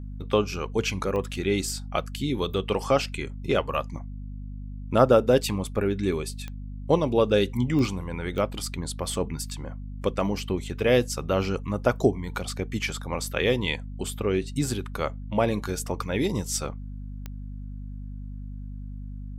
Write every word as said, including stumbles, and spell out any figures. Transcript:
Тот же очень короткий рейс от Киева до Трухашки и обратно. Надо отдать ему справедливость. Он обладает недюжинными навигаторскими способностями, потому что ухитряется даже на таком микроскопическом расстоянии устроить изредка маленькое столкновеннице